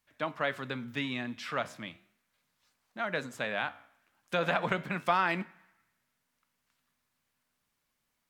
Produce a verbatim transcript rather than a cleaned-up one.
Don't pray for them, the end, trust me. No, it doesn't say that, though that would have been fine.